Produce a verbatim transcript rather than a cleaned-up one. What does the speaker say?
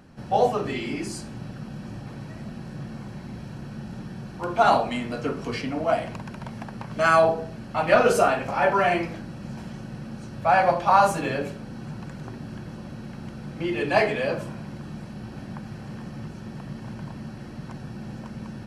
Both of these repel, meaning that they're pushing away. Now, on the other side, if I bring, if I have a positive meet a negative,